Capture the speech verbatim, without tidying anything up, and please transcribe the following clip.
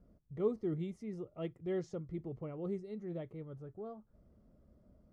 go through, he sees, like, there's some people point out, well, he's injured that game. It's like, well,